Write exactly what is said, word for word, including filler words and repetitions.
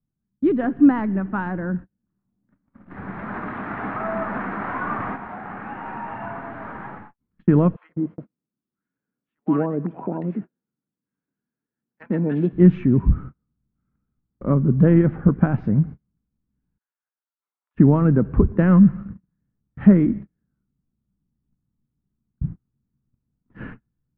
You just magnified her. She loved people. She wanted equality. And in this issue of the day of her passing, she wanted to put down hate.